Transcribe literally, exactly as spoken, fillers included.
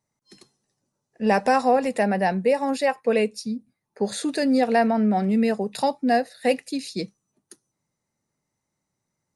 La parole est à Madame Bérengère Poletti, pour soutenir l'amendement numéro trente-neuf rectifié.